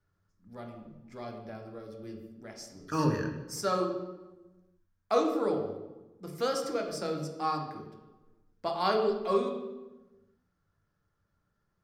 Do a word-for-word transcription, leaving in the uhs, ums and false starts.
running, driving down the roads with wrestlers. Oh, yeah. So, overall, the first two episodes aren't good. But I will... Oh,